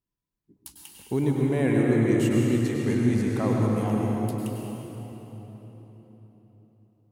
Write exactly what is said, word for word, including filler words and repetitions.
Ó nígun mẹ́rin olómi ẹ̀ṣọ́ méje pẹ̀lú èjìká olómi aró.